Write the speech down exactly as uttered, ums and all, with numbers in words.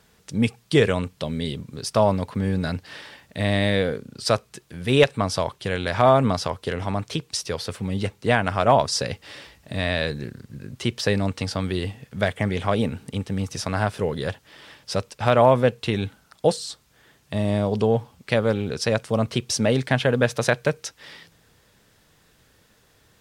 mycket runt om i stan och kommunen. Eh, så att vet man saker eller hör man saker eller har man tips till oss så får man jättegärna höra av sig. Eh, tips är någonting som vi verkligen vill ha in, inte minst i sådana här frågor. Så att hör av er till oss eh, och då kan jag väl säga att våran tipsmail kanske är det bästa sättet.